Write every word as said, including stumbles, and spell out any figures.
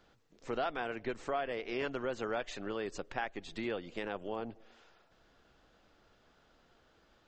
for that matter, Good Friday and the resurrection, really it's a package deal. You can't have one